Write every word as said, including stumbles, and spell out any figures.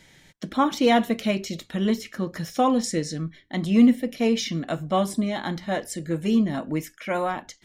The party advocated political Catholicism and unification of Bosnia and Herzegovina with Croat